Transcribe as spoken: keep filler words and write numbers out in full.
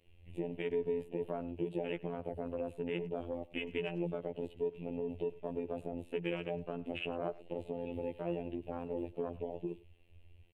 Jen B B B Stefan Dujarric mengatakan pada Senin bahwa pimpinan lembaga tersebut menuntut pembebasan segera dan tanpa syarat personil mereka yang ditahan oleh kelompok Hut.